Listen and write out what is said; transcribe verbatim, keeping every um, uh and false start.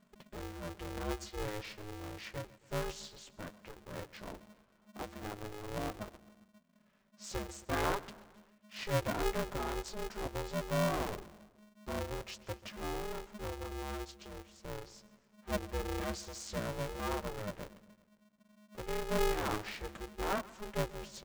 In the denunciation, I should first suspected Rachel of having a lover, since that she had undergone some troubles of her own, by which the tone of her remonstrances had been necessarily moderated. But even now she could not forgive herself